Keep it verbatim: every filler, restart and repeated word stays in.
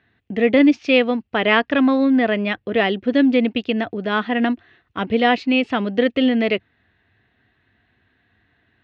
ദൃഢനിശ്ചയവും പരാക്രമവും നിറഞ്ഞ ഒരു അത്ഭുതം ജനിപ്പിക്കുന്ന ഉദാഹരണം അഭിലാഷിനെ സമുദ്രത്തിൽ നിന്ന്